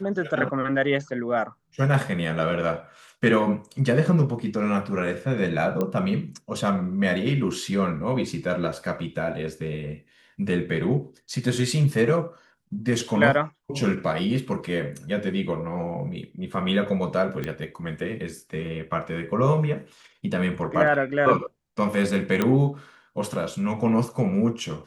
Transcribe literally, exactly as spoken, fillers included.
Realmente te recomendaría este lugar. Suena genial, la verdad. Pero ya dejando un poquito la naturaleza de lado, también, o sea, me haría ilusión, ¿no? Visitar las capitales de, del Perú. Si te soy sincero, desconozco Claro. mucho el país porque, ya te digo, no, mi, mi familia como tal, pues ya te comenté, es de parte de Colombia y también por parte Claro, de claro. todo. Entonces, del Perú, ostras, no conozco mucho.